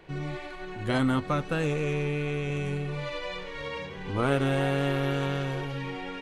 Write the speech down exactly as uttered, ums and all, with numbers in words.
गणपतये वर